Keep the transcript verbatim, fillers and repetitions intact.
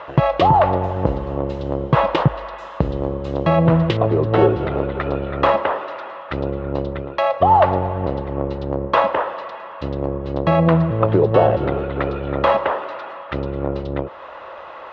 I feel good. I feel bad.